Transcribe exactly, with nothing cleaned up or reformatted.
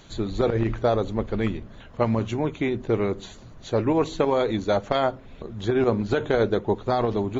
زره هکتاره ځمکه نه وي، په مجموع کې تر څلور سوه اضافه جریبه مځکه د کوکنارو د وجود